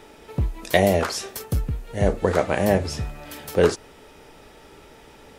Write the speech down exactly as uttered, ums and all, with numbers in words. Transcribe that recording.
abs. I have to work out my abs. But it's